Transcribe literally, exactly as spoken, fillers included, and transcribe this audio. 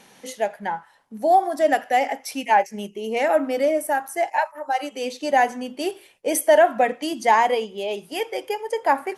खुश रखना, वो मुझे लगता है अच्छी राजनीति है। और मेरे हिसाब से अब हमारी देश की राजनीति इस तरफ बढ़ती जा रही है, ये देख के मुझे काफी